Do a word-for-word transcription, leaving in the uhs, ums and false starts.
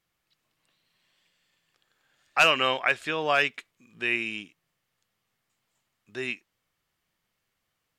I don't know. I feel like they, they,